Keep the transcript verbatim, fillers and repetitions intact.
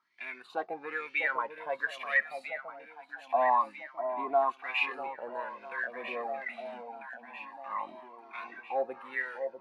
And the second video will be on my Tiger Stripe um, Vietnam impression, and then the third video will be um, on all the gear.